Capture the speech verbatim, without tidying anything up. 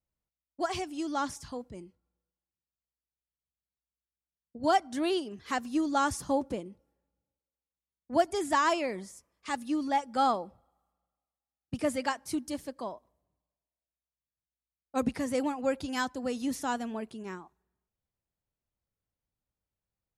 What have you lost hope in? What dream have you lost hope in? What desires have you let go because it got too difficult? Or because they weren't working out the way you saw them working out?